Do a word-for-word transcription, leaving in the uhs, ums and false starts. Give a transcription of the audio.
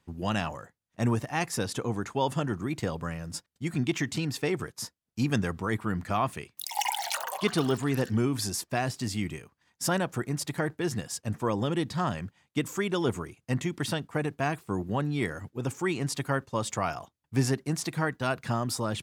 one hour. And with access to over twelve hundred retail brands, you can get your team's favorites, even their break room coffee. Get delivery that moves as fast as you do. Sign up for Instacart Business, and for a limited time, get free delivery and two percent credit back for one year with a free Instacart Plus trial. Visit instacart.com slash